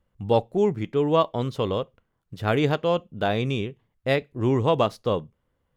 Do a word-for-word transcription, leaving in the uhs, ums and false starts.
বকোৰ ভিতৰুৱা অঞ্চলত ঝাৰিহাটত ডাইনীৰ এক ৰূঢ় বাস্তৱ